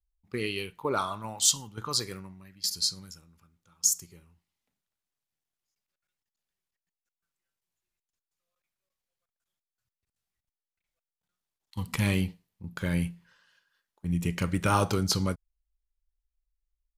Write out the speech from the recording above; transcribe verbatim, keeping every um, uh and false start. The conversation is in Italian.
Payer, Colano, sono due cose che non ho mai visto e secondo me saranno fantastiche. Ok, ok. Quindi ti è capitato, insomma,